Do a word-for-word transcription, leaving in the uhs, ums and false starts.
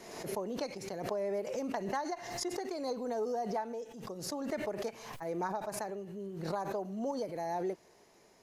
telefónica, que usted la puede ver en pantalla. Si usted tiene alguna duda, llame y consulte, porque además va a pasar un rato muy agradable.